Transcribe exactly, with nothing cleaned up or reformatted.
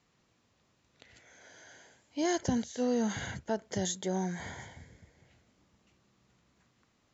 я танцую под дождем